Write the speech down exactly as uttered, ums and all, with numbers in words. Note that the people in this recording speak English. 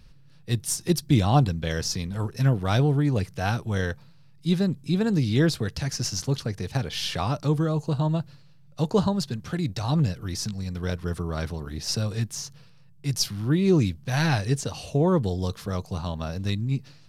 It's it's beyond embarrassing in a rivalry like that, where even even in the years where Texas has looked like they've had a shot over Oklahoma, Oklahoma's been pretty dominant recently in the Red River rivalry. So it's it's really bad. It's a horrible look for Oklahoma, and they need